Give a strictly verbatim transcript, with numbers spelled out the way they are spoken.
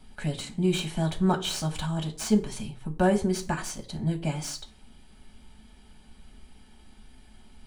Margaret knew she felt much soft-hearted sympathy for both Miss Bassett and her guest.